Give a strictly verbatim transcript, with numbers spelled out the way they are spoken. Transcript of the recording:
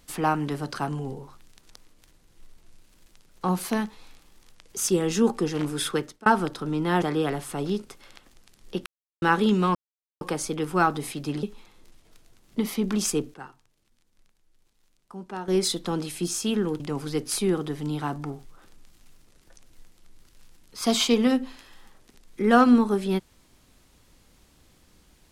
flamme de votre amour. Enfin, si un jour que je ne vous souhaite pas votre ménage aller à la faillite, et que votre mari manque à ses devoirs de fidélité, ne faiblissez pas. Comparez ce temps difficile au dont vous êtes sûr de venir à bout. Sachez-le, l'homme revient